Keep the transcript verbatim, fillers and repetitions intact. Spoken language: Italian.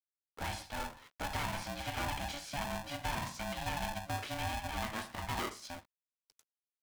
Questo potrebbe significare che ci siamo più bassi e migliori di buchi nella nostra galassia.